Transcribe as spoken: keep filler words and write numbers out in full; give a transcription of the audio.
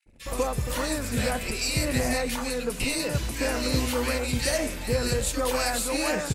Fuck friends, you got the end to have you in the pen. Family on the rainy day, they'll let your ass in.